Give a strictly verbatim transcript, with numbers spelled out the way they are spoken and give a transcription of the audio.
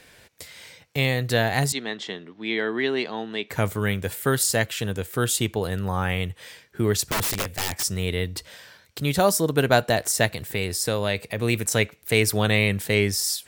And uh, as you mentioned, we are really only covering the first section of the first people in line who are supposed to get vaccinated. Can you tell us a little bit about that second phase? So, like, I believe it's like phase one A and phase